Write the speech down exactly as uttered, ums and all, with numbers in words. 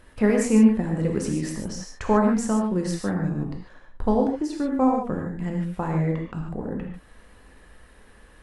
Harry soon found that it was useless, tore himself loose for a moment, pulled his revolver, and fired upward.